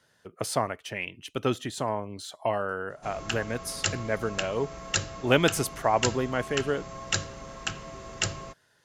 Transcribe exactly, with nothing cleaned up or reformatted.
a sonic change. But those two songs are uh, Limits and Never Know. Limits is probably my favorite.